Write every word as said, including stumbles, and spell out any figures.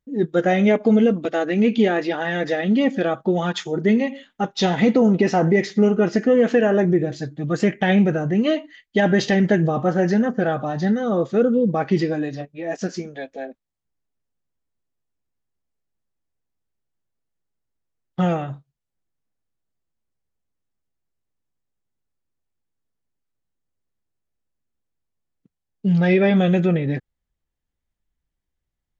बताएंगे आपको, मतलब बता देंगे कि आज यहाँ यहाँ जाएंगे, फिर आपको वहां छोड़ देंगे। आप चाहे तो उनके साथ भी एक्सप्लोर कर सकते हो या फिर अलग भी कर सकते हो, बस एक टाइम बता देंगे कि आप इस टाइम तक वापस आ जाना, फिर आप आ जाना और फिर वो बाकी जगह ले जाएंगे, ऐसा सीन रहता है। हाँ नहीं भाई, मैंने तो नहीं देखा।